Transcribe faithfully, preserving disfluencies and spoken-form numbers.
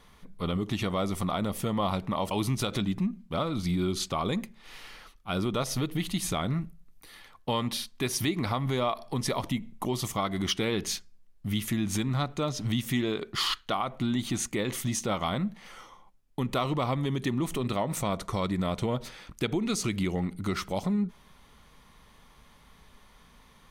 oder möglicherweise von einer Firma halten auf tausend Satelliten, ja, siehe Starlink. Also das wird wichtig sein. Und deswegen haben wir uns ja auch die große Frage gestellt, wie viel Sinn hat das? Wie viel staatliches Geld fließt da rein? Und darüber haben wir mit dem Luft- und Raumfahrtkoordinator der Bundesregierung gesprochen.